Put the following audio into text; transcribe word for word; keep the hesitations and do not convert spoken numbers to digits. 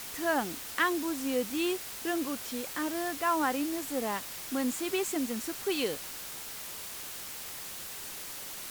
थों, आं बुजियो दि रोंग'थि आरो गावारि नोजोरआ मोनसे बेसेनजोंसो फैयो।